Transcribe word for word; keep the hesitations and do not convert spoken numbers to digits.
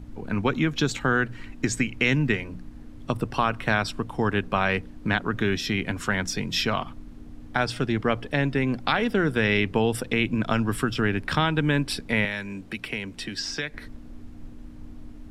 And what you've just heard is the ending of the podcast recorded by Matt Ragushi and Francine Shaw. As for the abrupt ending, either they both ate an unrefrigerated condiment and became too sick,